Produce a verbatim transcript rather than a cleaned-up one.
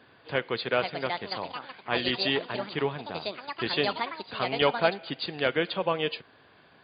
할 것이라 생각해서 알리지 않기로 한다. 대신 강력한 기침약을 처방해 주